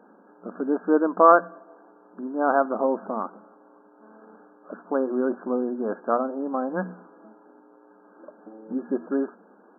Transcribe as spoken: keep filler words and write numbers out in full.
But for this rhythm part, you now have the whole song. Let's play it really slowly together. Start on A minor. Use the three